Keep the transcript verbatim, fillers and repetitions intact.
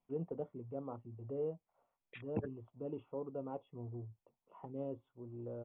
وانت داخل الجامعة في البداية، ده بالنسبة لي الشعور ده ما عادش موجود. الحماس